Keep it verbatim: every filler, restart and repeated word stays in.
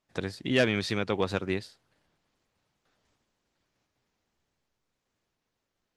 Tres. Y a mí sí me tocó hacer diez.